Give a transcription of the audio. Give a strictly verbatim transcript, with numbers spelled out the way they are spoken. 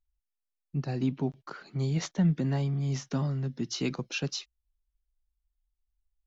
"Dalibóg, nie jestem bynajmniej zdolny być jego przeciw."